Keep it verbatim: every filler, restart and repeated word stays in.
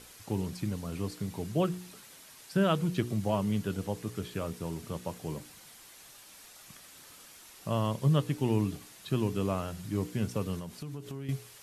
acolo în ține mai jos când cobori, se aduce cumva aminte de faptul că și alții au lucrat pe acolo. Uh, în articolul celor de la European Southern Observatory